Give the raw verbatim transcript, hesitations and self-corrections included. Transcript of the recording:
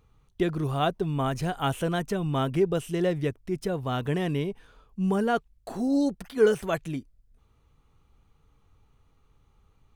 नाट्यगृहात माझ्या आसनाच्या मागे बसलेल्या व्यक्तीच्या वागण्याने मला खूप किळस वाटली.